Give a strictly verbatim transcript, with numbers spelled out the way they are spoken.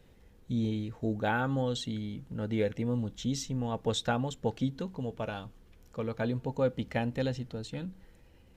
y jugamos y nos divertimos muchísimo, apostamos poquito como para colocarle un poco de picante a la situación